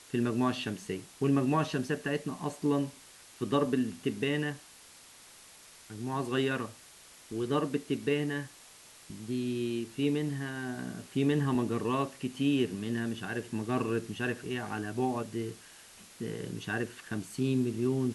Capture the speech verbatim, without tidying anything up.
في المجموعة الشمسية، والمجموعة الشمسية بتاعتنا أصلا في ضرب التبانة مجموعة صغيرة، وضرب التبانة دي في منها في منها مجرات كتير، منها مش عارف مجرة مش عارف ايه على بعد مش عارف خمسين مليون